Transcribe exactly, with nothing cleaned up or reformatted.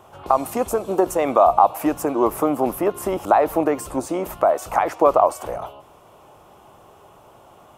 Am vierzehnten Dezember ab vierzehn Uhr fünfundvierzig live und exklusiv bei Sky Sport Austria.